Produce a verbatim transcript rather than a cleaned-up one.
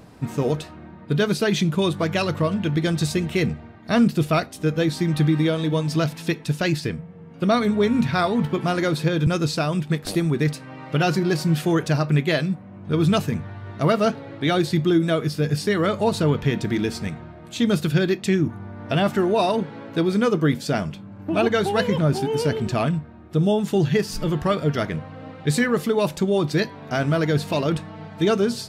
and thought. The devastation caused by Galakrond had begun to sink in, and the fact that they seemed to be the only ones left fit to face him. The mountain wind howled, but Malygos heard another sound mixed in with it, but as he listened for it to happen again, there was nothing. However, the Icy Blue noticed that Ysera also appeared to be listening. She must have heard it too, and after a while, there was another brief sound. Malygos recognised it the second time, the mournful hiss of a proto-dragon. Ysera flew off towards it, and Malygos followed. The others,